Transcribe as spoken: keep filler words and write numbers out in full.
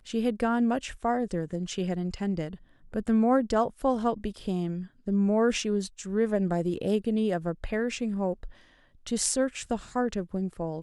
She had gone much farther than she had intended, but the more doubtful help became, the more she was driven by the agony of a perishing hope to search the heart of Wingfold.